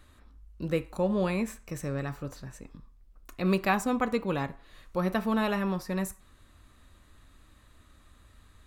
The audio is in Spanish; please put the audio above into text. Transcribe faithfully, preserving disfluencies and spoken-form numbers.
de cómo es que se ve la frustración. En mi caso en particular, pues esta fue una de las emociones